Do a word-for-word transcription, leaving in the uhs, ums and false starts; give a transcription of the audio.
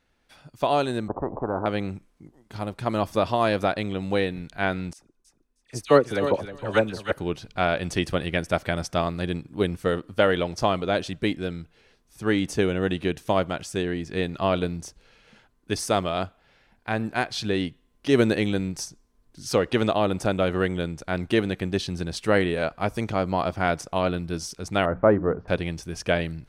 for Ireland in particular, having kind of coming off the high of that England win, and historically they've got a horrendous record uh, in T twenty against Afghanistan. They didn't win for a very long time, but they actually beat them three two in a really good five-match series in Ireland this summer. And actually, given that England, sorry, given that Ireland turned over England, and given the conditions in Australia, I think I might have had Ireland as, as narrow favourites heading into this game.